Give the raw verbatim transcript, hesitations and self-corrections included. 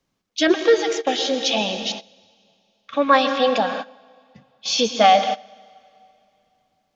Jennifer's expression changed. "Pull my finger," she said.